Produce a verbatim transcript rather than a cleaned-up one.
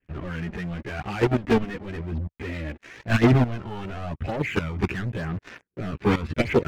or anything like that. I was doing it when it was bad. And I even went on uh, Paul's show, The Countdown, uh, for a special